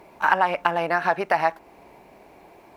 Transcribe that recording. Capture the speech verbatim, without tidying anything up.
อะไรอะไรนะคะพี่แต๊ก